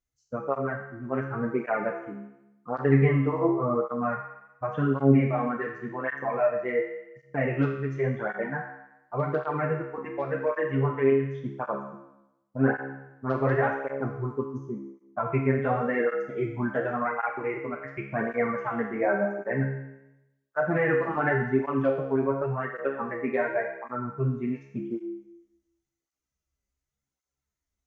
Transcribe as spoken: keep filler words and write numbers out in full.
যত আমরা জীবনের সামনের দিকে আগাচ্ছি, আমাদের কিন্তু আ তোমার বাচনভঙ্গি বা আমাদের জীবনে চলার যে স্টাইল এগুলো কিন্তু চেঞ্জ হয়, তাই না? আবার দেখো আমরা কিন্তু প্রতি পদে, পদে জীবন থেকে কিন্তু শিক্ষা পাচ্ছি। তাই না? মনে করো যে আজকে একটা ভুল করতেছি, কালকে কিন্তু আমাদের হচ্ছে এই ভুলটা যেন আমরা না করি এরকম একটা শিক্ষা নিয়ে আমরা সামনের দিকে আগাচ্ছি, তাই না? আসলে এরকম মানে জীবন যত পরিবর্তন হয় তত সামনের দিকে আগায়। আমরা নতুন জিনিস শিখি।